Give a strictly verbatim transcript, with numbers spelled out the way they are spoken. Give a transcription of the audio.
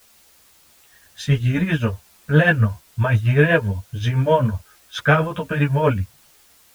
Συγυρίζω, πλένω, μαγειρεύω, ζυμώνω, σκάβω το περιβόλι